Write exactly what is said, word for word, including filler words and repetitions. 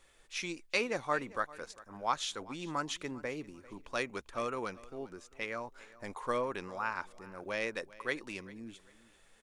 She ate a hearty breakfast and watched a wee munchkin baby who played with Toto and pulled his tail and crowed and laughed in a way that greatly amused me.